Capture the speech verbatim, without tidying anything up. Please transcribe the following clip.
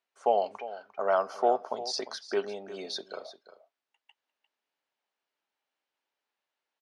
formed around four point six billion years ago.